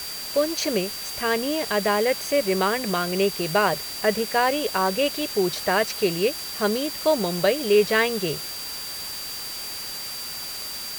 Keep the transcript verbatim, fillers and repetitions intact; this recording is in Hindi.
पुंछ में स्थानीय अदालत से रिमांड मांगने के बाद अधिकारी आगे की पूछताछ के लिए हमीद को मुंबई ले जाएंगे।